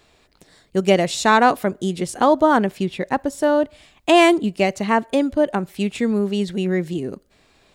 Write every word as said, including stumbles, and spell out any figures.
You'll get a shout out from Idris Elba on a future episode, and you get to have input on future movies we review.